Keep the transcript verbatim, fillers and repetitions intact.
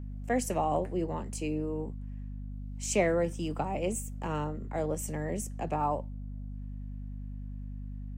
first of all, we want to share with you guys, um, our listeners, about